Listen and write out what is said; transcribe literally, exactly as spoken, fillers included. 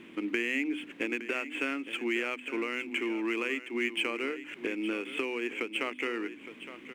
human beings, and in that sense we have to learn to relate to each other, and uh, so if a charter